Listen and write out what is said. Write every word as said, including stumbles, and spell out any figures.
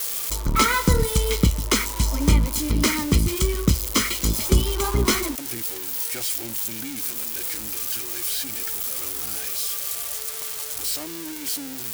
Just won't believe in a legend until they've seen it with their own eyes. For some reason,